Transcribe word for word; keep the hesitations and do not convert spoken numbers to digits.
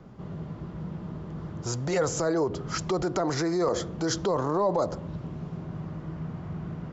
сбер салют что ты там живешь ты что робот